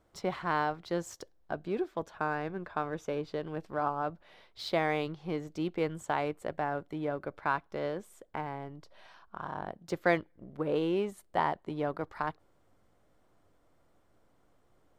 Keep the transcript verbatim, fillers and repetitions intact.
to have just a beautiful time and conversation with Rob, sharing his deep insights about the yoga practice and uh, different ways that the yoga practice